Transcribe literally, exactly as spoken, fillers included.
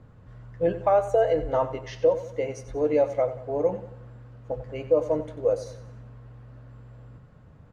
Grillparzer entnahm den Stoff der Historia Francorum von Gregor von Tours.